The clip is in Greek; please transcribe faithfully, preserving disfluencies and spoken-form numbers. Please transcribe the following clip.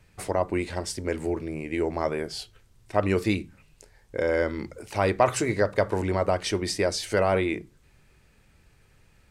φορά που είχαν στη Μελβούρνη οι δύο ομάδες θα μειωθεί. Ε, θα υπάρξουν και κάποια προβλήματα αξιοπιστίας της Ferrari